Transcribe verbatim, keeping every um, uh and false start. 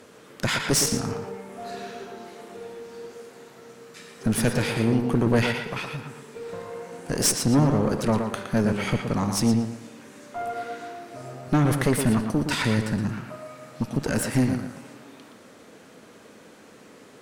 تحبسنا. تنفتح عيون كل واحد واحدة لاستنارة وإدراك هذا الحب العظيم. نعرف كيف نقود حياتنا، نقود أذهاننا